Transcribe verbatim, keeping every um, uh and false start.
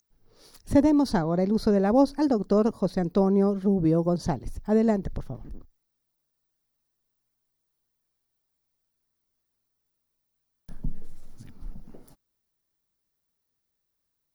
Cedemos ahora el uso de la voz al doctor José Antonio Rubio González. Adelante, por favor.